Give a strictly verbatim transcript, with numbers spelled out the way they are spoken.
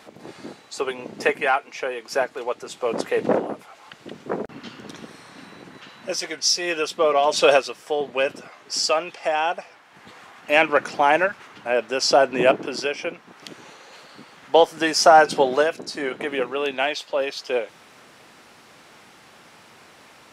so we can take you out and show you exactly what this boat's capable of. As you can see, this boat also has a full width sun pad and recliner. I have this side in the up position. Both of these sides will lift to give you a really nice place to